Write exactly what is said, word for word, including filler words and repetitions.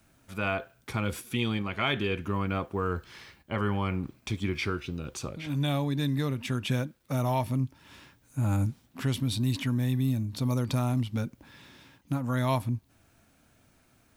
that kind of feeling like I did growing up where everyone took you to church and that such? No, we didn't go to church that, that often. Uh, Christmas and Easter maybe and some other times, but not very often.